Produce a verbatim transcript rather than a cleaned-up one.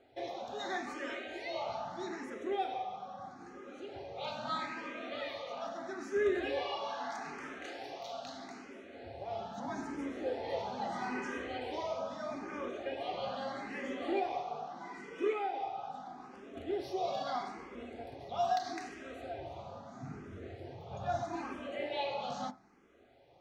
Двигайся, Трон! Держи его!